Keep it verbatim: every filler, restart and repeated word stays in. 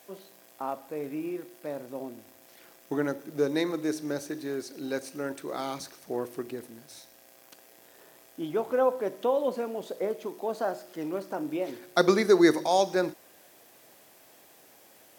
a pedir perdón. We're gonna. The name of this message is "Let's Learn to Ask for Forgiveness." Y yo creo que todos hemos hecho cosas que no están bien. I believe that we have all done